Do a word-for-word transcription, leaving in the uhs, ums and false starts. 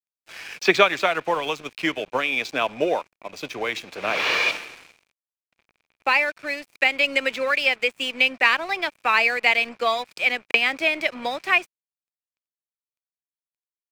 Six on your side reporter Elizabeth Kubel bringing us now more on the situation tonight. Fire crews spending the majority of this evening battling a fire that engulfed an abandoned multi